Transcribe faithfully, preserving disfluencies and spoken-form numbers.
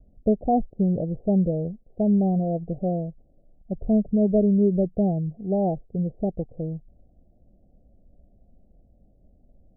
Their costume of a Sunday, some manner of the hair, a tank nobody knew but them, lost in the sepulchre.